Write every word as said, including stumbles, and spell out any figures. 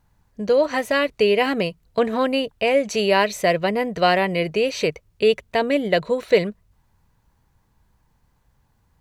दो हजार तेरह में, उन्होंने एल जी आर सरवनन द्वारा निर्देशित एक तमिल लघु फ़िल्म